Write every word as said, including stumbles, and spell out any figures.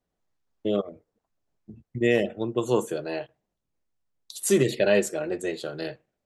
うん。ねえ、ほんとそうっすよね。きついでしかないですからね、前者はね。